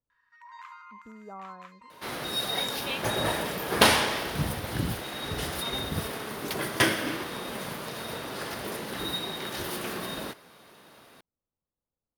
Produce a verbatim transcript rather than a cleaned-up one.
beyond.